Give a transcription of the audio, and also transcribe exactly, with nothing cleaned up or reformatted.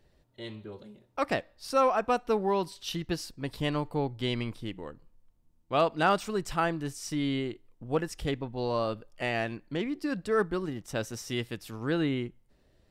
in building it. Okay, so I bought the world's cheapest mechanical gaming keyboard. Well, now it's really time to see what it's capable of and maybe do a durability test to see if it's really